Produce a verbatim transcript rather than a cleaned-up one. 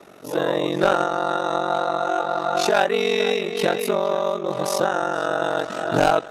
زینب شریکت الحسین